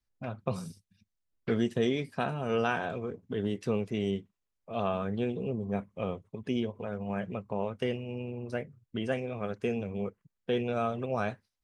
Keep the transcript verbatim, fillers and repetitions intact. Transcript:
À, không. Bởi vì thấy khá là lạ với- bởi vì thường thì ở như những người mình gặp ở công ty hoặc là ngoài mà có tên danh bí danh hoặc là tên ở ngoài, tên ờ, nước ngoài ấy,